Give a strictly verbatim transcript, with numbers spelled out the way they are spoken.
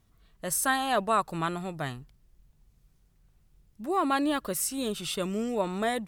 Ɛsan ɛbɔ akoma no ho ban. Booma ne akwasi yɛ nhwehwɛmu wɔ mma